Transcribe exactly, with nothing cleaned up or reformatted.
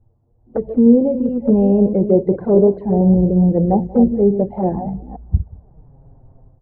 The community's name is a Dakota term meaning the nesting place of herons.